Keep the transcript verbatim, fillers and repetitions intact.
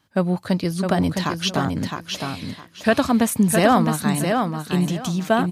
Hörbuch könnt ihr super in den Tag starten. Hört doch am besten selber mal rein in die Diva